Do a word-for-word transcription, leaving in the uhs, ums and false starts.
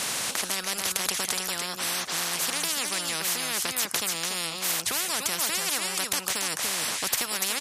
그날만 그날이거든요. 힐링이군요. 수요일과 치킨이. 좋은 것 같아요. 수요일이 뭔가 딱 그, 어떻게 보면